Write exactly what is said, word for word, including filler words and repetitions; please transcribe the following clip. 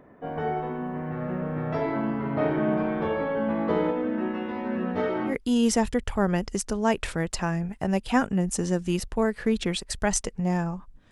Ease after torment is delight for a time, and the countenances of these poor creatures expressed it now.